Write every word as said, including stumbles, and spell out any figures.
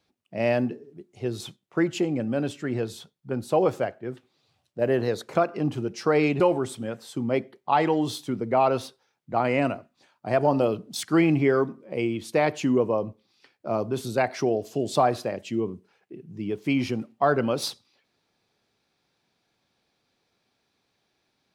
And his preaching and ministry has been so effective that it has cut into the trade silversmiths who make idols to the goddess Diana. I have on the screen here a statue of a, uh, this is actual full-size statue of the Ephesian Artemis.